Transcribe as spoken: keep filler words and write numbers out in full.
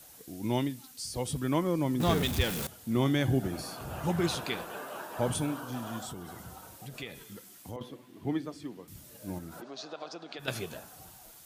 O nome, só o sobrenome ou o nome inteiro? Nome inteiro. Nome é Rubens. Rubens o quê? Robson de, de Souza. Do quê? Robson, Rubens da Silva, nome. E você tá fazendo o quê da vida?